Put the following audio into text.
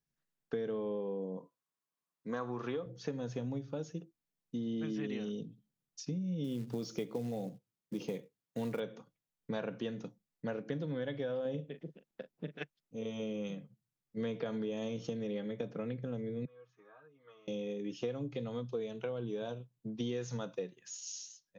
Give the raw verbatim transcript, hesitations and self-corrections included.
pero me aburrió, se me hacía muy fácil. Y ¿En serio? Sí, busqué como, dije, un reto. Me arrepiento. Me arrepiento, me hubiera quedado ahí. Eh, Me cambié a ingeniería mecatrónica en la misma universidad y me dijeron que no me podían revalidar diez materias.